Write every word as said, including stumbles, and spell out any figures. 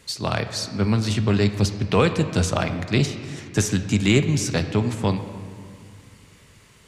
Lives. Wenn man sich überlegt, was bedeutet das eigentlich, dass die Lebensrettung von